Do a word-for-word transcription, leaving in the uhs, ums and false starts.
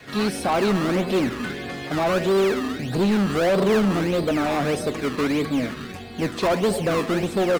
की सारी मॉनिटरिंग, हमारा जो ग्रीन वॉर रूम हमने बनाया है सेक्रेटेरिएट में, ये चौबीस बाई ट्वेंटी फोर बाई